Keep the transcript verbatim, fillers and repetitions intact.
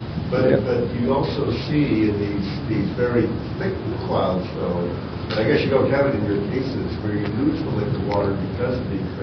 But, yeah. but you also see in these, these very thick clouds, though, but I guess you don't have it in your cases where you lose the liquid water because of the